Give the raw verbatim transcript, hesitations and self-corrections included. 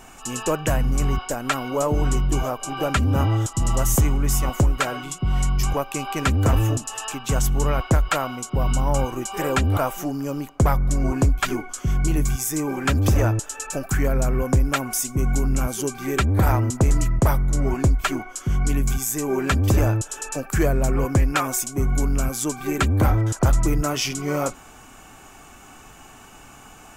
Ninto Daniel Etana, Wao les deux Hakuda Mina, Mouvassé ou le Sian Fongali, tu crois qu'un le Kafoum, que diaspora l'attaque, mais quoi, ma en retrait au Kafoum, Yomi Paku Olympio, mi le visé Olympia, concu à la Lomenam, si Bego Nazo Bierka, Mbemi Paku Olympio, mi le visé Olympia, concu à la Lomenam, si Bego Nazo Bierka, Akpena Junior.